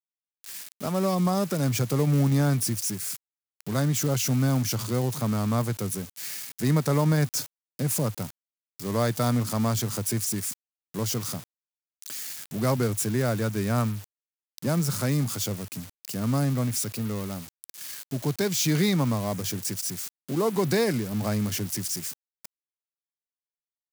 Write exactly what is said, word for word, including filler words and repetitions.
למה לא אמרת להם שאתה לא מעוניין, ציף ציף? אולי מישהו היה שומע ומשחרר אותך מהמוות הזה. ואם אתה לא מת, איפה אתה? זו לא הייתה המלחמה שלך, ציף ציף, לא שלך. הוא גר בהרצליה על יד הים. ים זה חיים, חשב אקי, כי המים לא נפסקים לעולם. הוא כותב שירים, אמר אבא של ציף ציף. הוא לא גודל, אמרה אמא של ציף ציף.